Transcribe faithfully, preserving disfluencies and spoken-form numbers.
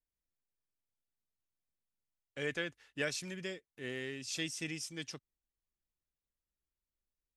Evet, evet. Ya şimdi bir de e, şey serisinde çok